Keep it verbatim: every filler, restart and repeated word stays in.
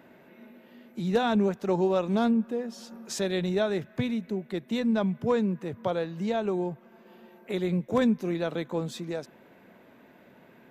y da a nuestros gobernantes serenidad de espíritu, que tiendan puentes para el diálogo, el encuentro y la reconciliación.